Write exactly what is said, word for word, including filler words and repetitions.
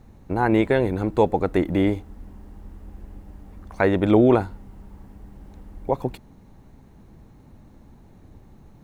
หน้านี้ก็ยังเห็นทำตัวปกติดีใครจะไปรู้ล่ะว่าเขา